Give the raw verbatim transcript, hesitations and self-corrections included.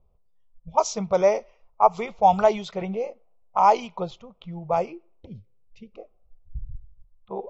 बहुत सिंपल है। आप वे फॉर्मूला यूज करेंगे, I equals to Q by T, ठीक है। तो